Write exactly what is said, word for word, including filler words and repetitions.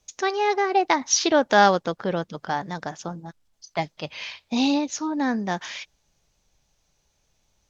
エストニアがあれだ。白と青と黒とか、なんかそんな、だっけ。えー、そうなんだ。